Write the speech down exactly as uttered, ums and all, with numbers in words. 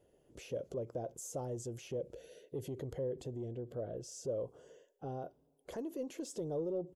ship, like that size of ship, if you compare it to the Enterprise. So uh, kind of interesting, a little